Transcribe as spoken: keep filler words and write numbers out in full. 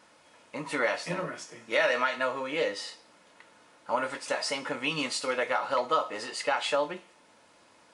Interesting. Interesting. Yeah, they might know who he is. I wonder if it's that same convenience store that got held up. Is it Scott Shelby?